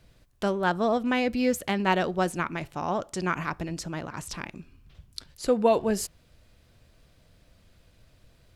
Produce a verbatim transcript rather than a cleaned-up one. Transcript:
the level of my abuse and that it was not my fault did not happen until my last time. So what was